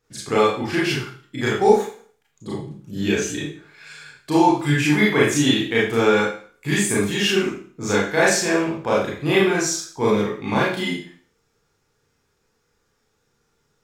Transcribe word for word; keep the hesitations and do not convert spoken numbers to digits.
Про ушедших игроков, ну, если, то ключевые потери – это Кристиан Фишер, Зак Кассиан, Патрик Немес, Конор Маки,